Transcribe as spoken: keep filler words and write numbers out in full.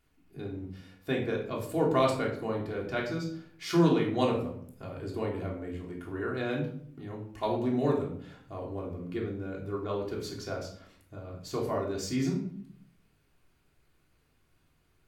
and think that of four prospects going to Texas, surely one of them uh, is going to have a major league career, and you know probably more than uh, one of them, given the, their relative success uh, so far this season.